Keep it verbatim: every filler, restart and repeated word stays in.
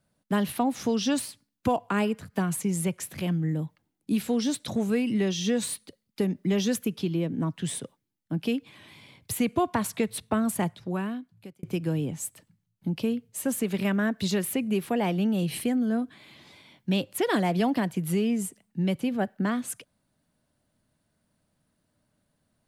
Dans le fond, il ne faut juste pas être dans ces extrêmes-là. Il faut juste trouver le juste, le juste équilibre dans tout ça. OK? Puis c'est pas parce que tu penses à toi que tu es égoïste. OK? Ça, c'est vraiment... Puis je sais que des fois, la ligne est fine, là. Mais, tu sais, dans l'avion, quand ils disent « mettez votre masque »,